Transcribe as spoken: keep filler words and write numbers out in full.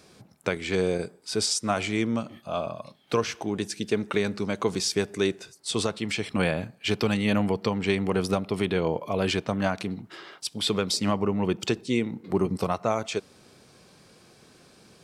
Takže se snažím trošku vždycky těm klientům jako vysvětlit, co zatím všechno je, že to není jenom o tom, že jim odevzdám to video, ale že tam nějakým způsobem s nima budu mluvit předtím, budu to natáčet.